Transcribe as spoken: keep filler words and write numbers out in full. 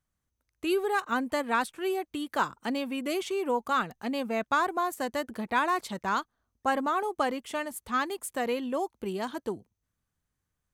તીવ્ર આંતરરાષ્ટ્રીય ટીકા અને વિદેશી રોકાણ અને વેપારમાં સતત ઘટાડા છતાં, પરમાણુ પરીક્ષણ સ્થાનિક સ્તરે લોકપ્રિય હતું.